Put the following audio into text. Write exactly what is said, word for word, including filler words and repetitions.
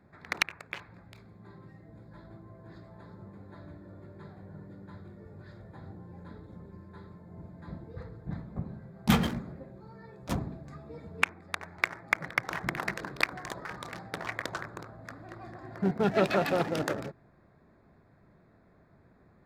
Ha ha ha ha ha.